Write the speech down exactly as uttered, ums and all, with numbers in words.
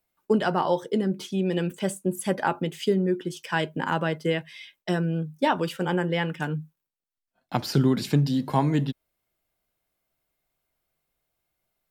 und aber auch in einem Team, in einem festen Setup mit vielen Möglichkeiten arbeite, ähm, ja, wo ich von anderen lernen kann. Absolut. Ich finde die Kombi, die